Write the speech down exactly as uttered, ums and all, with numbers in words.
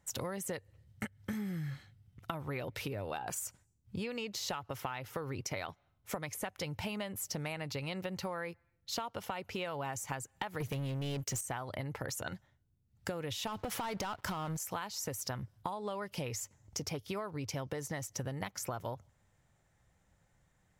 Or is it a real P O S? You need Shopify for retail. From accepting payments to managing inventory, Shopify P O S has everything you need to sell in person. Go to shopify.com slash system, all lowercase, to take your retail business to the next level